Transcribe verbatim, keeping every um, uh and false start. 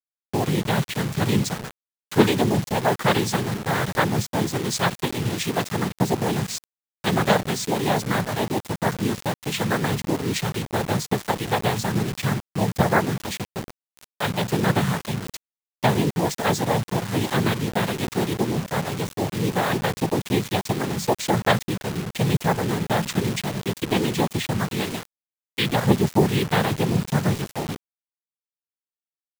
تولیدات کمترین زمان تولید محتوا کاری زمانبر در مستلزم صرف انرژی و تمرکز بالاست. اما در بسیاری از موارد اتفاق می‌افتد که شما مجبور می‌شوید با دست خالی و در زمان کم محتوا منتشر کنید. البته نه به هر قیمت. در این پست از راهکارهای عملی برای تولید محتوای فوری و البته با کیفیت مناسب صحبت می‌کنیم که می‌توانند در چنین شرایطی به نجات شما بیایند. ایده‌های فوری برای محتوای فوری